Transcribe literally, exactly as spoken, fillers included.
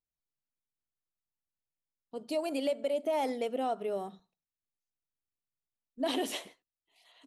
Oddio, quindi le bretelle proprio. No, lo sai.